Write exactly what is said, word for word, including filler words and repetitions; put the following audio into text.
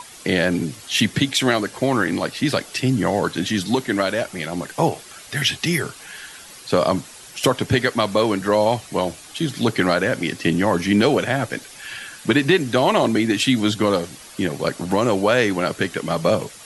And she peeks around the corner and like she's like ten yards and she's looking right at me. And I'm like, oh, there's a deer. So I'm start to pick up my bow and draw. Well, she's looking right at me at ten yards. You know what happened. But it didn't dawn on me that she was going to, you know, like run away when I picked up my bow.